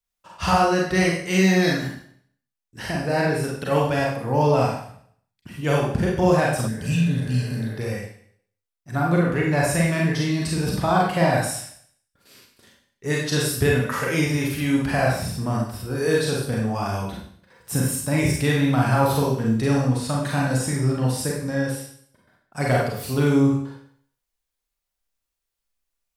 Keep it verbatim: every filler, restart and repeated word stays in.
Holiday Inn. That is a throwback roll-up. Yo, Pitbull had some beating beating today. And I'm going to bring that same energy into this podcast. It's just been a crazy few past months. It's just been wild. Since Thanksgiving, my household been dealing with some kind of seasonal sickness. I got the flu.